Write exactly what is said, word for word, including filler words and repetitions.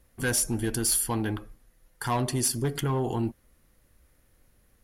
Westen wird es von den Countys Wicklow und